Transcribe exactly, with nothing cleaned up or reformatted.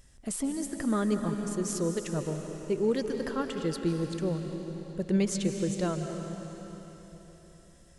As soon as the commanding officers saw the trouble, they ordered that the cartridges be withdrawn, but the mischief was done.